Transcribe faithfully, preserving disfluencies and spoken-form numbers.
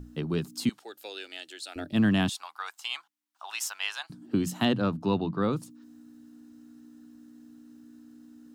with two portfolio managers on our international growth team, Elisa Mason, who's head of global growth,